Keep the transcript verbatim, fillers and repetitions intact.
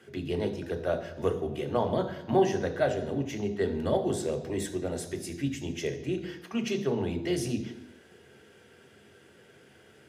Епигенетиката върху генома може да каже на учените много за произхода на специфични черти, включително и тези,